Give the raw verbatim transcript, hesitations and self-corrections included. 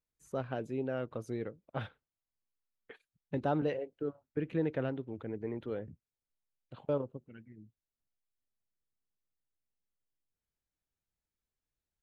صح، حزينة قصيرة. انت عامل ايه؟ انتوا بري كلينيكال عندكم كان دنيتوا ايه؟ اخويا بفكر اجيب.